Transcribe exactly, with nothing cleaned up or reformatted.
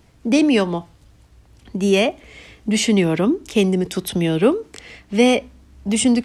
demiyor mu diye düşünüyorum. Kendimi tutmuyorum ve düşündük